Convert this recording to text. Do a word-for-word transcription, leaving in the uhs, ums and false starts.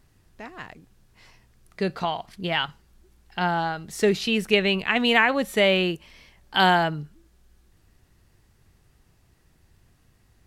bag. Good call. Yeah. Um, so she's giving, I mean, I would say, um,